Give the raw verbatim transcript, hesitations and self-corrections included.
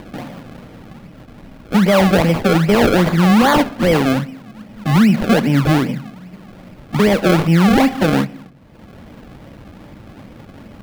He goes on to say, there is nothing we couldn't do. There is nothing